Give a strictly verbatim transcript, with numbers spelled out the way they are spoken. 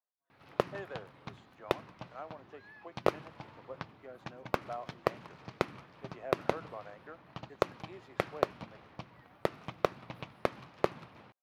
Hey there, this is John, and I want to take a quick minute to let you guys know about Anchor. If you haven't heard about Anchor, it's the easiest way to make